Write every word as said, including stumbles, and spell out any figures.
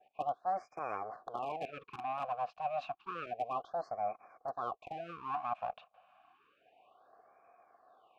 For the first time, man had command of a steady supply of electricity without toil or effort.